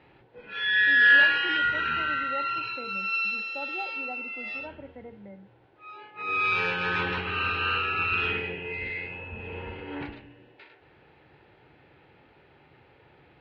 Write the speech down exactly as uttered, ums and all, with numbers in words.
Inclou filotets sobre diversos temes, d'història i d'agricultura preferentment.